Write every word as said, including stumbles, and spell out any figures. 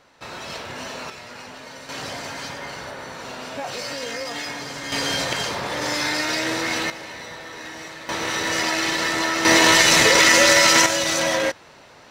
Cut the two off.